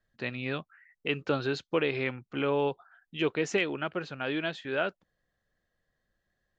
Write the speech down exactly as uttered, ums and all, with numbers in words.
contenido. Entonces, por ejemplo, yo qué sé, una persona de una ciudad